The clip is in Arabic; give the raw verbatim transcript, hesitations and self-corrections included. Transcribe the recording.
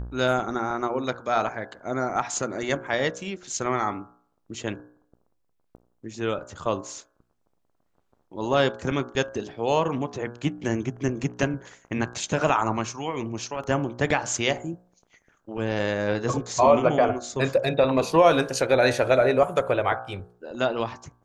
لا، انا انا اقول لك بقى على حاجه. انا احسن ايام حياتي في الثانويه العامه، مش هنا، مش دلوقتي خالص. والله بكلمك بجد، الحوار متعب جدا جدا جدا. انك تشتغل على مشروع، والمشروع ده منتجع سياحي، ولازم هقول لك تصممه من انا، انت الصفر. انت المشروع اللي انت شغال عليه شغال عليه لوحدك ولا معاك تيم؟ لا، لوحدي.